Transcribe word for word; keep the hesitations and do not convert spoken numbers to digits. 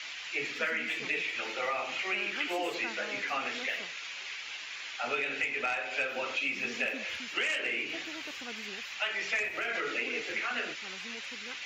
is very conditional. There are three clauses that you can't escape. And we're going to think about uh, what Jesus said. Really, as you said reverently, it's a kind of